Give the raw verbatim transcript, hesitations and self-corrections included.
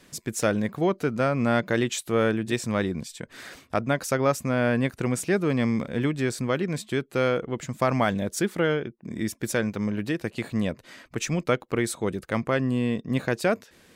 специальные квоты, да, на количество людей с инвалидностью. Однако, согласно некоторым исследованиям, люди с инвалидностью — это, в общем, формальная цифра, и специально там людей таких нет. Почему так происходит? Компании не хотят